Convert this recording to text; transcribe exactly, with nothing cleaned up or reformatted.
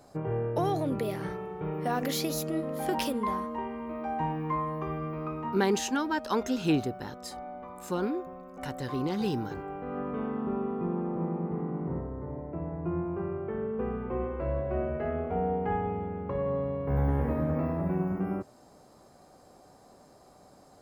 Ohrenbär. Hörgeschichten für Kinder. Mein Schnurrbart-Onkel Hildebert von Katharina Lehmann.